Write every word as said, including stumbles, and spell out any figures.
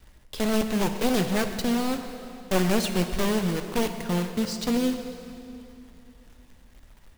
Can I be of any help to you, or must reply with great kindness to me?